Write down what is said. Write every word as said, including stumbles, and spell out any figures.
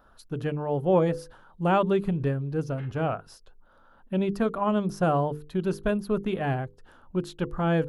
the general voice loudly condemned as unjust, and he took on himself to dispense with the act which deprived